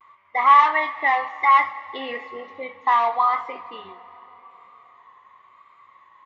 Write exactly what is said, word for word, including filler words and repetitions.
The highway goes southeast into Tawas City.